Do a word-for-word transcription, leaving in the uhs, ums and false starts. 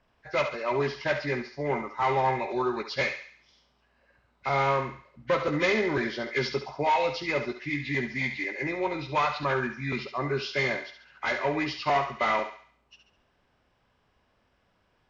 up. They always kept you informed of how long the order would take. Um, but the main reason is the quality of the P G and V G. And anyone who's watched my reviews understands I always talk about